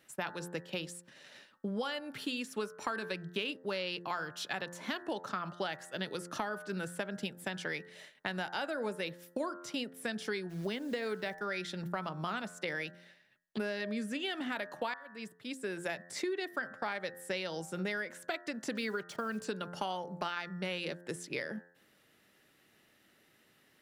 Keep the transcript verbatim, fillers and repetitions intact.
So that was the case. One piece was part of a gateway arch at a temple complex, and it was carved in the seventeenth century. And the other was a fourteenth century window decoration from a monastery. The museum had acquired these pieces at two different private sales, and they're expected to be returned to Nepal by May of this year.